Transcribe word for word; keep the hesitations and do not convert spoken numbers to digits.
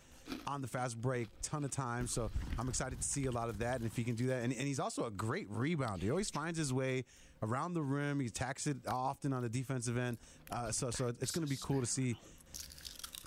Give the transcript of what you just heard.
on the fast break ton of times, so I'm excited to see a lot of that, and if he can do that. And, and he's also a great rebounder. He always finds his way around the rim. He attacks it often on the defensive end, uh, so so it's going to be cool to see